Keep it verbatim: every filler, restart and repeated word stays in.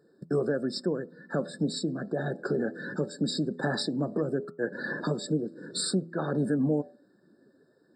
of every story. Helps me see my dad clear. Helps me see the passing of my brother clear. Helps me to seek God even more.